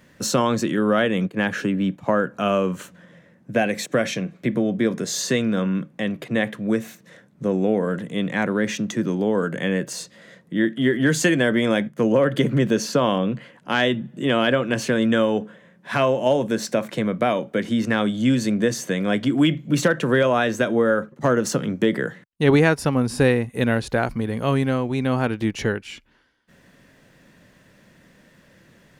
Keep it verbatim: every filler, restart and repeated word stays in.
the songs that you're writing can actually be part of that expression. People will be able to sing them and connect with the Lord in adoration to the Lord. And it's, you're, you're, you're sitting there being like, the Lord gave me this song. I, you know, I don't necessarily know how all of this stuff came about, but he's now using this thing. Like we, we start to realize that we're part of something bigger. Yeah. We had someone say in our staff meeting, oh, you know, we know how to do church.